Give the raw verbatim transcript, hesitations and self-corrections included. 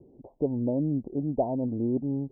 der Moment in deinem Leben,